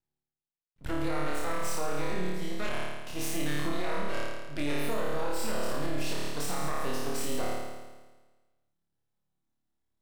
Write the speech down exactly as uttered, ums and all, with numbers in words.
Programmets ansvariga utgivare, Kristina Colliander, ber förbehållslöst om ursäkt på samma Facebook-sida.